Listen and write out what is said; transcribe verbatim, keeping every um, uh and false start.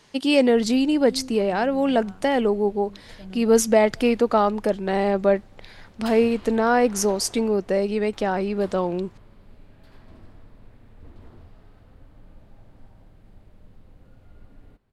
की एनर्जी ही नहीं बचती है यार। वो लगता है लोगों को कि बस बैठ के ही तो काम करना है, बट भाई इतना एग्जॉस्टिंग होता है कि मैं क्या ही बताऊं।